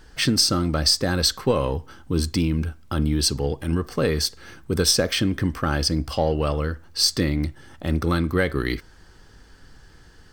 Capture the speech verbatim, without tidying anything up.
section sung by Status Quo was deemed unusable and replaced with a section comprising Paul Weller, Sting, and Glenn Gregory.